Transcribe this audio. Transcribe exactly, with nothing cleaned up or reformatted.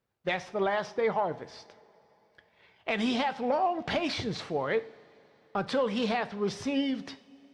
That's the last day harvest. And he hath long patience for it, until he hath received